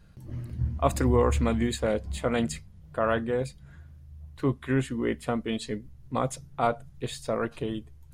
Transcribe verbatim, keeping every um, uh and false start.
Afterwards, Madusa challenged Karagias to a Cruiserweight Championship match at Starrcade.